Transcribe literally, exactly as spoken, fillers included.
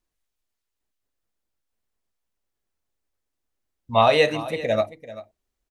ما هي دي الفكره بقى.